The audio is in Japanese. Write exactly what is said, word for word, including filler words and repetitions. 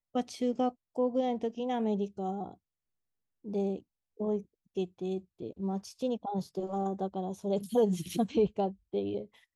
は中学校ぐらいの時にアメリカで教育受けてって、まあ父に関しては、だからそれからずっとアメリカっていう。